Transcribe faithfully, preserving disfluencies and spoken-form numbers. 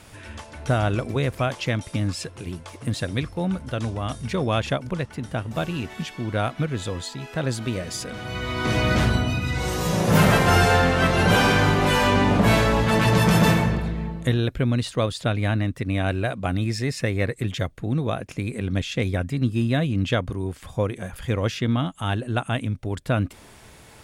tal-UEFA Champions League. Insemmilkom dan huwa ġewwa għaxa bulettin ta' aħbarijiet miġbura mir-riżorsi tal-S B S. Il-Prim Ministru Awstraljan Anthony Albanese sejjer il-Ġappun waqt li l-mexxejja dinjija jinġabru f'Hiroshima għal laqgħa importanti.